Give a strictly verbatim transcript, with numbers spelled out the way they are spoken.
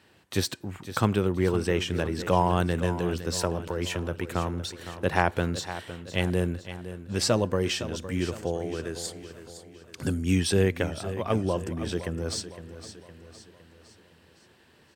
just, just come to the realization that he's gone, and then there's the celebration that becomes, that happens, and then the celebration is beautiful. It is the music. I, I love the music in this.